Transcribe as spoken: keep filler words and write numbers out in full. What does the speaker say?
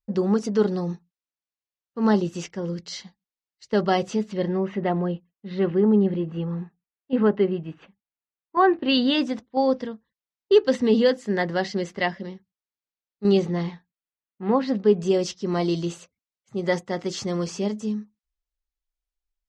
думать о дурном. Помолитесь-ка лучше, чтобы отец вернулся домой живым и невредимым. И вот увидите, он приедет поутру и посмеется над вашими страхами. Не знаю, может быть, девочки молились с недостаточным усердием.